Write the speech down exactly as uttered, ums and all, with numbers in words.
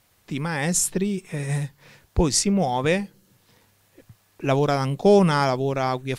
di maestri, eh, poi si muove, lavora ad Ancona, lavora qui a